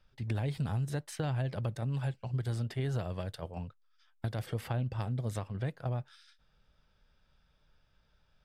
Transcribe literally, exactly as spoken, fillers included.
die gleichen Ansätze, halt aber dann halt noch mit der Syntheseerweiterung. Ja, dafür fallen ein paar andere Sachen weg, aber